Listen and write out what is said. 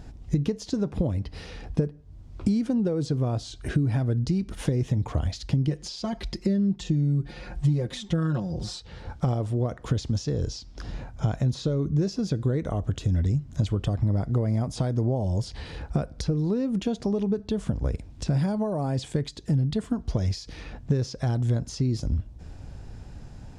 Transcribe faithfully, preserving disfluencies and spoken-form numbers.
It gets to the point that even those of us who have a deep faith in Christ can get sucked into the externals of what Christmas is. Uh, and so this is a great opportunity, as we're talking about going outside the walls, uh, to live just a little bit differently, to have our eyes fixed in a different place this Advent season.